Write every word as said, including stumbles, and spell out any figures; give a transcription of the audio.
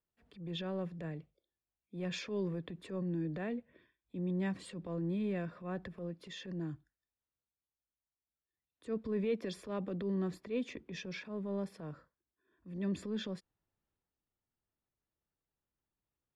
бежала вдаль. Я шел в эту темную даль, и меня все полнее охватывала тишина. Теплый ветер слабо дул навстречу и шуршал в волосах. В нем слышался